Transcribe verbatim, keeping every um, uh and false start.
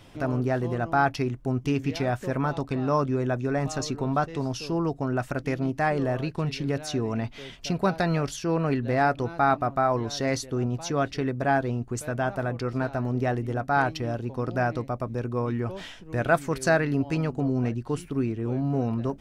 mondiale della pace il pontefice ha affermato che l'odio e la violenza si combattono solo con la fraternità e la riconciliazione. cinquanta anni or sono il beato Papa Paolo sesto iniziò a celebrare in questa data la giornata mondiale della pace, ha ricordato Papa Bergoglio, per rafforzare l'impegno comune di costruire un mondo